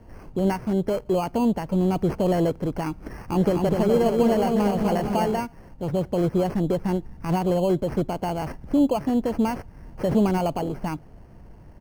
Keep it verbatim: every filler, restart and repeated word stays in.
y un agente lo atonta con una pistola eléctrica. Aunque el perseguido pone las manos a la espalda, los dos policías empiezan a darle golpes y patadas. Cinco agentes más se suman a la paliza.